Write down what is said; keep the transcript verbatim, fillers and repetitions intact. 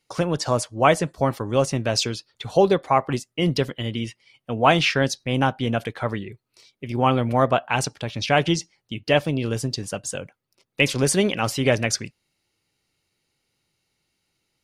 Clint will tell us why it's important for real estate investors to hold their properties in different entities and why insurance may not be enough to cover you. If you want to learn more about asset protection strategies, you definitely need to listen to this episode. Thanks for listening, and I'll see you guys next week.